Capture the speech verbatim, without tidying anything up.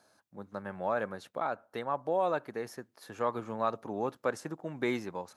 muito na memória, mas tipo, ah, tem uma bola que daí você, você joga de um lado pro outro, parecido com um beisebol,